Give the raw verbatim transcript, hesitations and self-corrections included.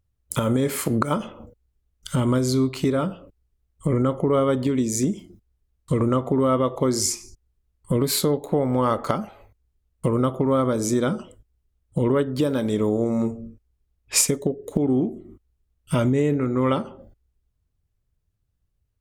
ameefuga, amazuukira, olunaku lw'abajulizi, olunaku lw'abakozi, olusooka omwaka, olunaku lw'abazira, olwajjanani luwumu, ssekukkulu, ameenunula,